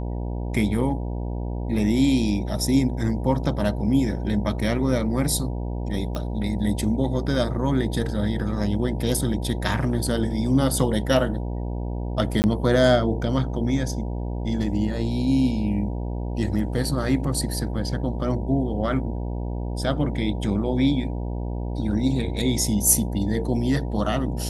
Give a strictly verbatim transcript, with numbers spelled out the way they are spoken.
que yo le di así en un porta para comida, le empaqué algo de almuerzo, le, le, le eché un bojote de arroz, le eché ahí rallé buen queso, le eché carne, o sea, le di una sobrecarga para que no fuera a buscar más comida así, y le di ahí diez mil pesos ahí por si se fuese a comprar un jugo o algo, o sea, porque yo lo vi y yo dije, hey, si, si pide comida es por algo.